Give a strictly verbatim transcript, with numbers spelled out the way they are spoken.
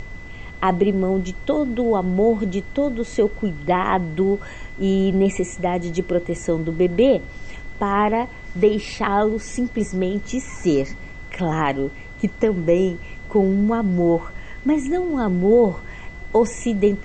Abre mão de todo o amor, de todo o seu cuidado e necessidade de proteção do bebê para deixá-lo simplesmente ser. Claro que também com um amor, mas não um amor ocidental.